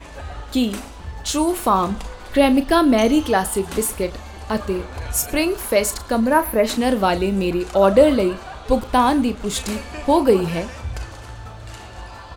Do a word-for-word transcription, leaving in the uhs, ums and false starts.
ਕੀ true farm ਕ੍ਰੈਮਿਕਾ Marie classic biscuit ਅਤੇ spring fest ਕਮਰਾ freshener ਵਾਲੇ ਮੇਰੇ ਆਰਡਰ ਲਈ ਭੁਗਤਾਨ ਦੀ ਪੁਸ਼ਟੀ ਹੋ ਗਈ ਹੈ?